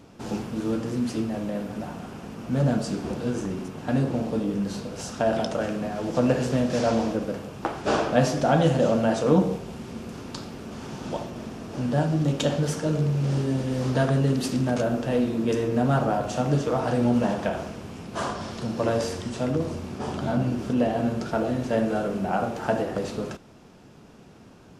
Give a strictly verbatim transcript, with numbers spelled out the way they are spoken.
زود زم سينا لا ملا ما نام سيكون أزي أنا يكون كل ينس خير خاطرنا وكل حسنين كذا مهدبر ما يصير عمي هري أنا سعو دام إنك إحنا سكان دام اللي مسينا ده أنت يقولنا مرة إن شاء الله سعو هري ممنع كا وبلاش إن شاء الله أنا في اللي أنا تخليني ساين دار من عرض حدا حيشتوت